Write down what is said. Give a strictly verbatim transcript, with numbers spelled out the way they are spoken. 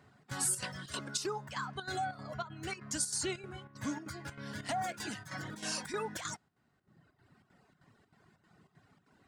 But you got the love I need to see me through. Hey, you got